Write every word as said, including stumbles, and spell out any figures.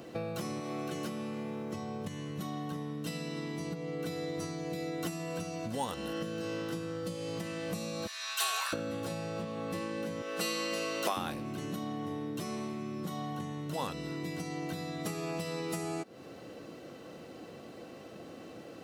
One, four, five, one.